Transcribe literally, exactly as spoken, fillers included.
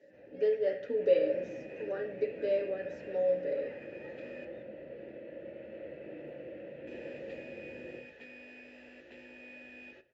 There were two bears, one big bear, one small bear.